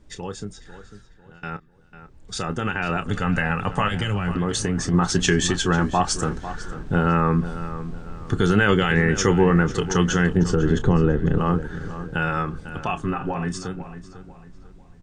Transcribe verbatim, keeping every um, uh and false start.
license. Uh, so I don't know how that would have gone down. I'll probably get away with most things in Massachusetts around Boston. Um, because I never got in any trouble, I never took drugs or anything, so they just kind of left me alone. Um, apart from that one incident.